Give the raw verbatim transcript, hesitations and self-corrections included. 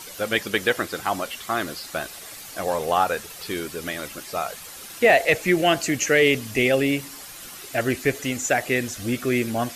That makes a big difference in how much time is spent or allotted to the management side. Yeah, if you want to trade daily, every fifteen seconds, weekly, monthly,